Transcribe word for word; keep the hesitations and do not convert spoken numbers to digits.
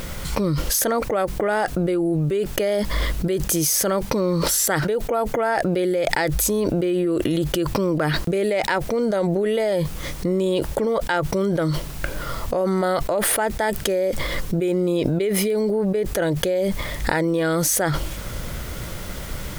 Hmm, sran kura-kura be ube kɛ be ti sran kun sa. Be kura-kura be lɛ a tin be yo like kun gba. Be lɛ a kun dan bulɛ ni krun a kun dan. O ma o fata kɛ be ni be viengu be tran kɛ a nian sa.